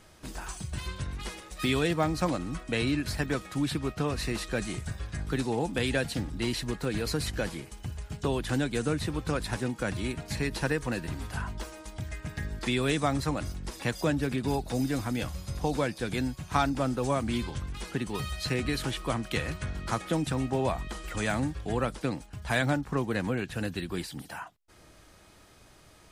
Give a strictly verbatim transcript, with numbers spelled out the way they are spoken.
비오에이 방송은 매일 새벽 두 시부터 세 시까지, 그리고 매일 아침 네 시부터 여섯 시까지, 또 저녁 여덟 시부터 자정까지 세 차례 보내드립니다. 비오에이 방송은 객관적이고 공정하며 포괄적인 한반도와 미국, 그리고 세계 소식과 함께 각종 정보와 교양, 오락 등 다양한 프로그램을 전해드리고 있습니다.